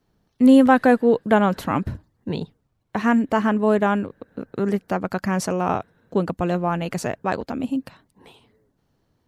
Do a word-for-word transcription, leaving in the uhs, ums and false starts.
Niin, vaikka joku Donald Trump. Niin. Hän, tähän voidaan yrittää vaikka cancellaa kuinka paljon vaan, eikä se vaikuta mihinkään. Niin.